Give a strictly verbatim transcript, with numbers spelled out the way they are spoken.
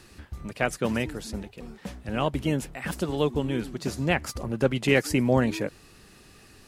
from the Catskill Maker Syndicate. And it all begins after the local news, which is next on the W J X C Morning Show.